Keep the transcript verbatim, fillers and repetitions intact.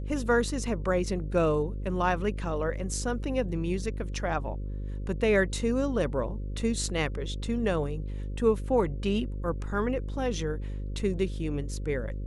His verses have brazen go and lively color and something of the music of travel, but they are too illiberal, too snappish, too knowing to afford deep or permanent pleasure to the human spirit.